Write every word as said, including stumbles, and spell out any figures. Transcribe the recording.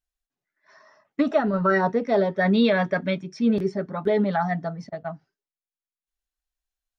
Pigem on vaja tegeleda nii-öelda meditsiinilise probleemi lahendamisega.